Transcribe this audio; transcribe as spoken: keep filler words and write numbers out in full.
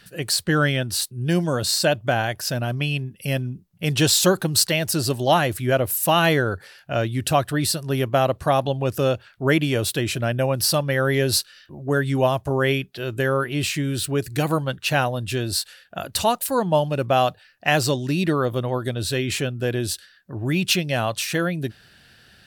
experienced numerous setbacks, and I mean in in just circumstances of life. You had a fire. Uh, you talked recently about a problem with a radio station. I know in some areas where you operate, uh, there are issues with government challenges. Uh, talk for a moment about, as a leader of an organization that is reaching out, sharing the